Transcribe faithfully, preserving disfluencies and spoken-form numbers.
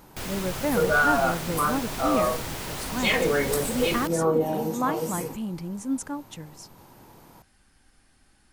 They were very clever if they weren't here. January was eight million. Absolutely lifelike paintings and sculptures.